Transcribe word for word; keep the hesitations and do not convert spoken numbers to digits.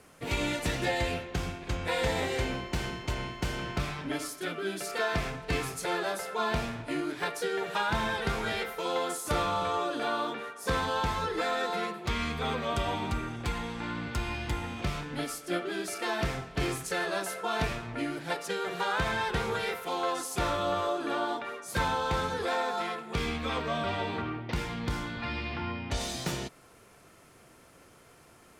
Here today, hey, Mister Blue Sky, please tell us why you had to hide away for so long. So where did we go wrong? Mister Blue Sky, please tell us why you had to hide away for so long. So where did we go wrong?